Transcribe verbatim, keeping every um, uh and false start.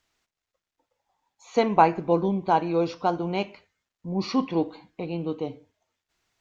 Zenbait boluntario euskaldunek musu truk egin dute.